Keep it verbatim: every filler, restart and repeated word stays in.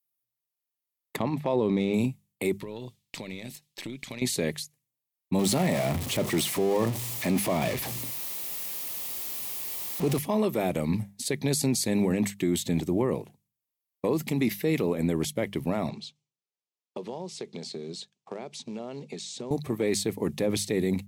Come follow me, April twentieth through twenty-sixth, Mosiah chapters four and five. With the fall of Adam, sickness and sin were introduced into the world. Both can be fatal in their respective realms. Of all sicknesses, perhaps none is so pervasive or devastating